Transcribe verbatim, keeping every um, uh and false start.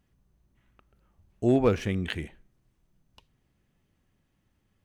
Oberschenkel.